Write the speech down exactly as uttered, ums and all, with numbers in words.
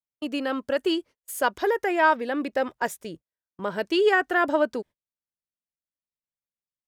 दिनं प्रति सफलतया विलम्बितम् अस्ति, महती यात्रा भवतु।